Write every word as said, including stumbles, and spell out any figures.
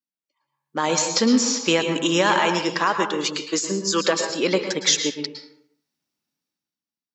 Meistens werden eher einige Kabel durchgebissen, sodass die Elektrik spinnt.